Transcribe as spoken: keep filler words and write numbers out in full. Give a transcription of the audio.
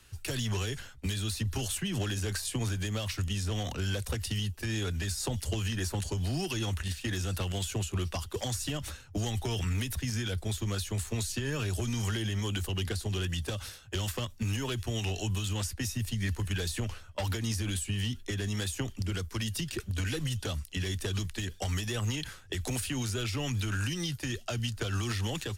calibrer, mais aussi poursuivre les actions et démarches visant l'attractivité des centres-villes et centres-bourgs et amplifier les interventions sur le parc ancien ou encore maîtriser la consommation foncière et renouveler les modes de fabrication de l'habitat et enfin mieux répondre aux besoins spécifiques des populations, organiser le suivi et l'animation de la politique de l'habitat. Il a été adopté en mai dernier et confié aux agents de l'unité Habitat Logement qui a